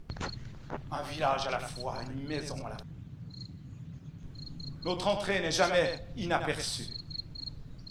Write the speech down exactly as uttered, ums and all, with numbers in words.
Un village à la fois, une maison à la fois. Notre entrée n'est jamais inaperçue.